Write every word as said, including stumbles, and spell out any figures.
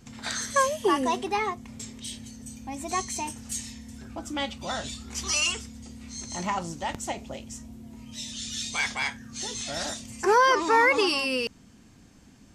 Hi. Quack like a duck. What does the duck say? What's the magic word? Please. And how does the duck say please? Quack, quack. Good bird. Good birdie.